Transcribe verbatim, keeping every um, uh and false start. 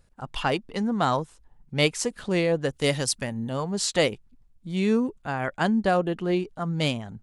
a pipe in the mouth, makes it clear that there has been no mistake. You are undoubtedly a man.